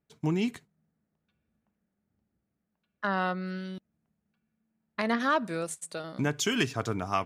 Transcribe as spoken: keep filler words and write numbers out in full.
Monique? Ähm, eine Haarbürste. Natürlich hat er eine Haarbürste.